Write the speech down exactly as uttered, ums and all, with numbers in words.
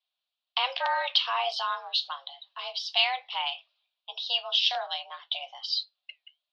Emperor Taizong responded, "I have spared Pei, and he will surely not do this."